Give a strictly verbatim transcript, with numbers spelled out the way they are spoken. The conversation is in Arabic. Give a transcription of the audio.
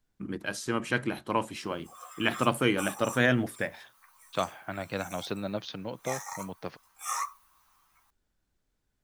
متقسمة بشكل احترافي شوية، الاحترافية الاحترافية هي المفتاح. صح، انا كده احنا وصلنا لنفس النقطة ومتفق.